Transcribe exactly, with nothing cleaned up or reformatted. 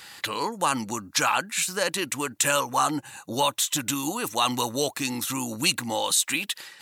One would judge that it would tell one what to do if one were walking through Wigmore Street,